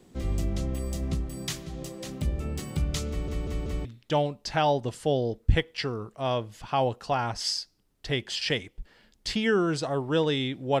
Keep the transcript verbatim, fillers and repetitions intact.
Don't tell the full picture of how a class takes shape. Tiers are really what